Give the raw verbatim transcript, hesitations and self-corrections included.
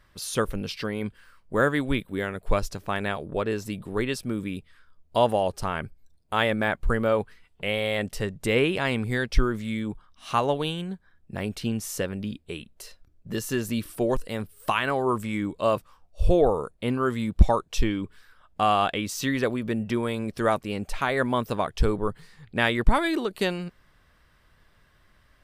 surfing the stream, where every week we are on a quest to find out what is the greatest movie of all time. I am Matt Primo, and today I am here to review Halloween nineteen seventy-eight. This is the fourth and final review of Horror in Review Part two, uh, a series that we've been doing throughout the entire month of October. Now, you're probably looking...